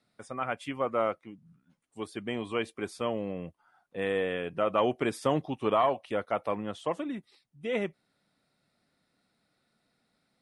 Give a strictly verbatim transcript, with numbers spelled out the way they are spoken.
essa narrativa da que você bem usou a expressão é, da, da opressão cultural que a Catalunha sofre, ele de repente